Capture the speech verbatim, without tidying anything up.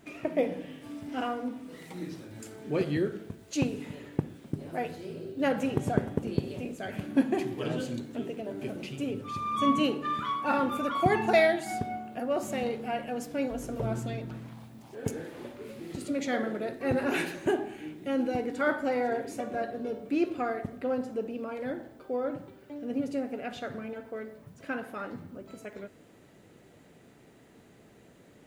um, what year? G. Right. No, D. Sorry. D. D. Sorry. I'm thinking of D. It's in D. Um, for the chord players, I will say I, I was playing it with someone last night, just to make sure I remembered it. And uh, and the guitar player said that in the B part, go into the B minor chord, and then he was doing like an F sharp minor chord. It's kind of fun, like the second.